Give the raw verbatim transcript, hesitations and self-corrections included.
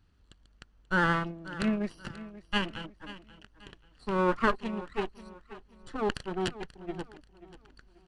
um, use. And, and, and. So how can you create tools for those different users?